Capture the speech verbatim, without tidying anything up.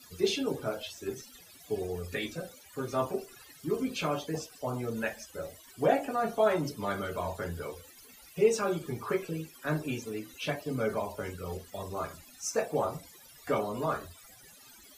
additional purchases for data, for example, you'll be charged this on your next bill. Where can I find my mobile phone bill? Here's how you can quickly and easily check your mobile phone bill online. Step one, go online.